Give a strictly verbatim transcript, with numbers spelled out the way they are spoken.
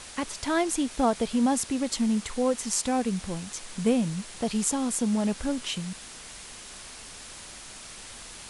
At times he thought that he must be returning towards his starting point, then that he saw someone approaching.